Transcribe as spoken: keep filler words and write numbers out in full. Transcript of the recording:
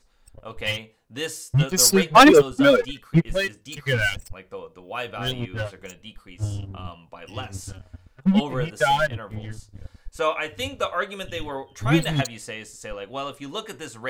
Okay, this the, the rate that goes up decrease is, is decreasing. Like the the Y values are going to decrease um, by less over the same intervals. So I think the argument they were trying to have you say is to say like, well, if you look at this rate